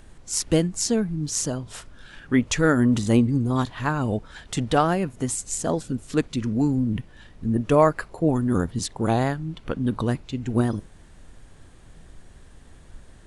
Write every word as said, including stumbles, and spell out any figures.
Spencer himself returned, they knew not how, to die of this self-inflicted wound in the dark corner of his grand but neglected dwelling.